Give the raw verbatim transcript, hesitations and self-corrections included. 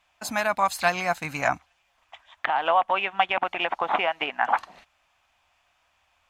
Μέρα από Αυστραλία, Φίβια. Καλό απόγευμα και από τη Λευκοσία, Αντίνα.